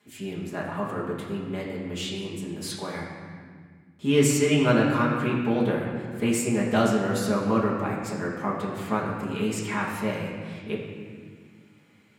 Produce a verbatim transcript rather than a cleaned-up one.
fumes that hover between men and machines in the square. He is sitting on a concrete boulder, facing a dozen or so motorbikes that are parked in front of the Ace Cafe. It